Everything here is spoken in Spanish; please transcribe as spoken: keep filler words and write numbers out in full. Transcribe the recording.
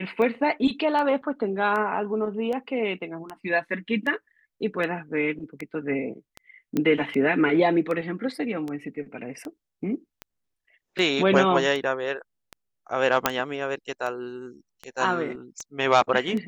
fuerza y que a la vez pues tengas algunos días que tengas una ciudad cerquita y puedas ver un poquito de, de la ciudad. Miami, por ejemplo, sería un buen sitio para eso. ¿Mm? Sí, pues voy Bueno, a ir a ver, a ver a Miami, a ver qué tal, qué a ver, tal me va por allí.